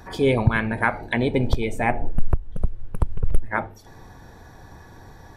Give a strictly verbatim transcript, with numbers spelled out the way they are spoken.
K ของมันนะครับอันนี้เป็น เค แซด นะครับ